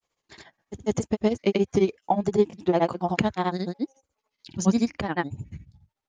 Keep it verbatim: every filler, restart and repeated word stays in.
Cette espèce était endémique de la Grande Canarie aux îles Canaries.